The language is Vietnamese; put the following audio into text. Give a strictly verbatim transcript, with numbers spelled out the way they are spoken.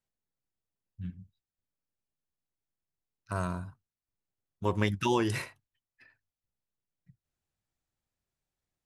Ừ. À, một mình tôi.